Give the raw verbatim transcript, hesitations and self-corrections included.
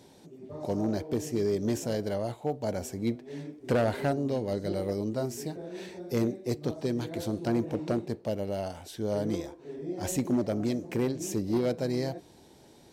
con una especie de mesa de trabajo para seguir trabajando, valga la redundancia, en estos temas que son tan importantes para la ciudadanía. Así como también C R E L se lleva tareas